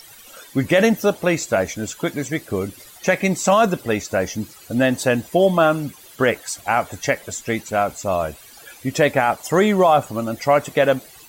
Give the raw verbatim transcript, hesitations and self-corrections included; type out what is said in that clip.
We'd get into the police station as quickly as we could, check inside the police station, and then send four-man bricks out to check the streets outside. You take out three riflemen and try to get them